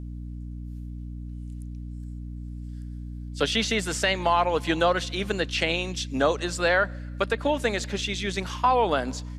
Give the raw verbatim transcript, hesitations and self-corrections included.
So she sees the same model. If you'll notice, even the change note is there. But the cool thing is, because she's using HoloLens,